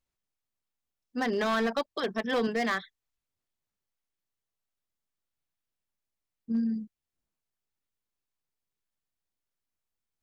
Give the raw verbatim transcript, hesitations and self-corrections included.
เหมือนนอนแล้วก็เปิดพัดลมด้วยนะอืม